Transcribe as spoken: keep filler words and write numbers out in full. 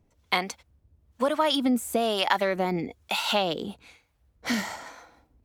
And what do I even say other than, hey?